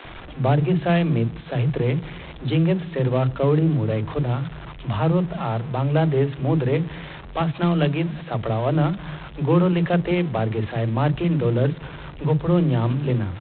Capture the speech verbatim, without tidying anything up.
बारगेसाय ᱢᱤᱫ ᱥᱟᱹᱦᱤᱛ ᱨᱮ ᱡᱮᱜᱮᱫ ᱥᱮᱨᱣᱟ ᱠᱟᱹᱣᱰᱤ ᱢᱩᱨᱟᱹᱭ ᱠᱷᱚᱱᱟᱜ ᱵᱷᱟᱨᱚᱛ ᱟᱨ ᱵᱟᱝᱞᱟᱫᱮश ᱢᱩᱫᱽᱨᱮ ᱯᱟᱥᱱᱟᱣ ᱞᱟᱹᱜᱤᱫ ᱥᱟᱯᱲᱟᱣ ᱟᱱᱟ ᱜᱚᱲᱚ ᱞᱮᱠᱟᱛᱮ ᱵᱟᱨᱜᱮᱥᱟᱭ ᱢᱟᱨᱠᱤᱱ ᱰᱚᱞᱟᱨ ᱜᱚᱯᱲᱚ ᱧᱟᱢ ᱞᱮᱱᱟ।